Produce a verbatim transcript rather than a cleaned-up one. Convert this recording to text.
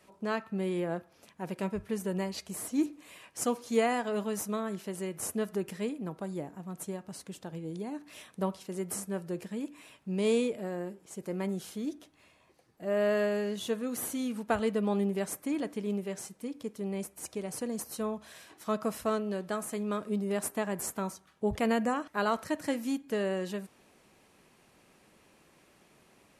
mais euh, avec un peu plus de neige qu'ici. Sauf qu'hier, heureusement, il faisait dix-neuf degrés. Non, pas hier, avant-hier, parce que je suis arrivée hier. Donc, il faisait dix-neuf degrés, mais euh, c'était magnifique. Euh, je veux aussi vous parler de mon université, la Téléuniversité, qui est, une, qui est la seule institution francophone d'enseignement universitaire à distance au Canada. Alors, très, très vite, euh, je